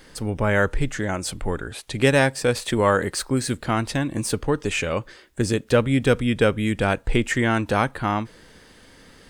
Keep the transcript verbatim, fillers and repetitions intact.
by our Patreon supporters. To get access to our exclusive content and support the show, visit w w w dot patreon dot com